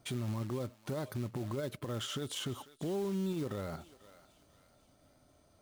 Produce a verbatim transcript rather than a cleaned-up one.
женщина могла так напугать прошедших полмира?